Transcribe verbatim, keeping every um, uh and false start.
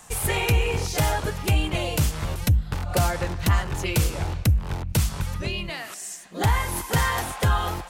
Seashell bikini, garden panty, Venus. Let's blast off.